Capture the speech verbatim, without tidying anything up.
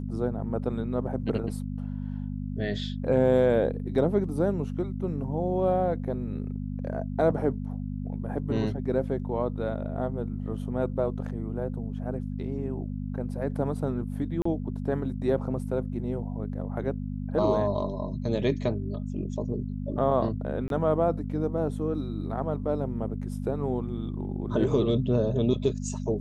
ديزاين عامة، لأن أنا بحب مم. الرسم. ماشي. آه جرافيك ديزاين مشكلته إن هو كان، أنا بحبه، بحب مم. الموشن جرافيك، وأقعد أعمل رسومات بقى وتخيلات ومش عارف إيه. وكان ساعتها مثلا الفيديو كنت تعمل الدقيقة بخمس تلاف جنيه وحاجة- وحاجات حلوة يعني. اه كان الريت كان في الفترة دي حلو. اه مم. انما بعد كده بقى سوق العمل بقى لما باكستان وال- والهند. الهنود الهنود اكتسحوه.